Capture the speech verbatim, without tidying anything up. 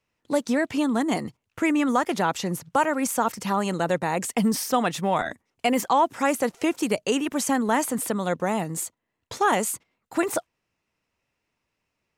Like European linen, premium luggage options, buttery soft Italian leather bags, and so much more. And is all priced at fifty to eighty percent less than similar brands. Plus, Quince...